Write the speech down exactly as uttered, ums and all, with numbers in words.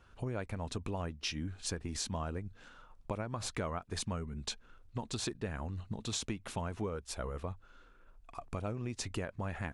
"Why, I cannot oblige you," said he, smiling, "but I must go at this moment, not to sit down, not to speak five words, however, but only to get my hat